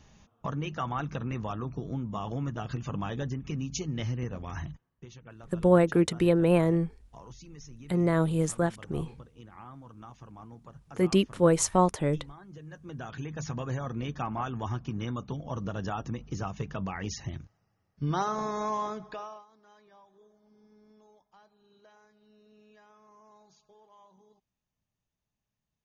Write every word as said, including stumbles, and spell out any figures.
और नेक अमाल करने वालों को उन बागों में दाखिल फरमाएगा जिनके नीचे नहरें रवा हैं। The boy grew to be a man, and now he has left me. The deep voice faltered. जन्नत में दाखिले का सबब है और नेक अमाल वहाँ की नेमतों और दरजात में इजाफे का बाइस है।